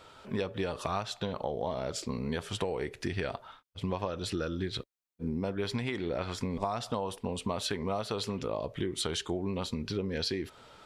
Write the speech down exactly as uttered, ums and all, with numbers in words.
Jeg bliver rasende over, at sådan, jeg forstår ikke det her. Sådan, hvorfor er det så latterligt? Man bliver sådan helt altså sådan, rasende over sådan nogle små ting, men også sådan der oplevelser i skolen og sådan det der med at se